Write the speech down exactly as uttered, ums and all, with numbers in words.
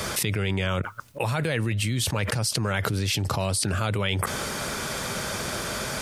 figuring out, well, how do I reduce my customer acquisition cost and how do I increase